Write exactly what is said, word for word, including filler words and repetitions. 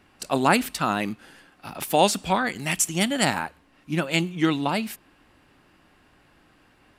A lifetime uh, falls apart, and that's the end of that. You know, and your life